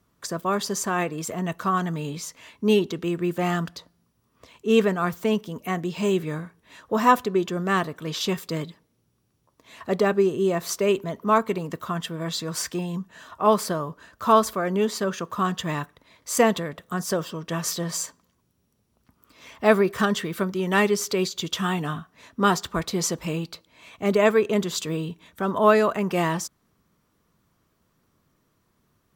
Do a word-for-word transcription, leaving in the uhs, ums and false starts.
of our societies and economies need to be revamped. Even our thinking and behavior will have to be dramatically shifted. A W E F statement marketing the controversial scheme also calls for a new social contract centered on social justice. Every country from the United States to China must participate, and every industry from oil and gas